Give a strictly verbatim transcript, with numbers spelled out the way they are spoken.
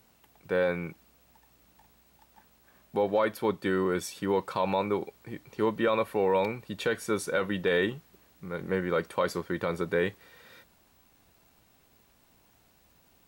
then what Whites will do is he will come on the he, he will be on the forearm. He checks this every day, maybe like twice or three times a day.